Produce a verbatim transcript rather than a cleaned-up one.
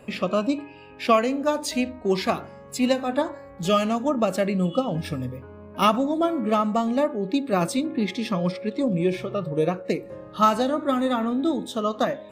শতাধিক সরেঙ্গা, ছিপ, কোষা, চিলাকাটা, জয়নগর, বাচারি নৌকা অংশ নেবে। আবহমান গ্রাম বাংলার অতি প্রাচীন কৃষ্টি সংস্কৃতি ও নিজস্বতা ধরে রাখতে হাজারো প্রাণের আনন্দ উচ্ছলতায়